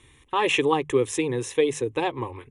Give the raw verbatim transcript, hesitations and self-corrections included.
I should like to have seen his face at that moment.